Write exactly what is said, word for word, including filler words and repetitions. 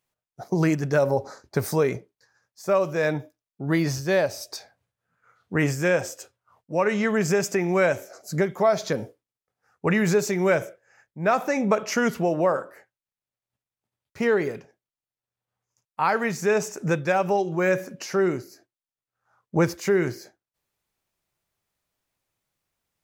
lead the devil to flee. So then, resist. Resist. What are you resisting with? It's a good question. What are you resisting with? Nothing but truth will work. Period. I resist the devil with truth. With truth.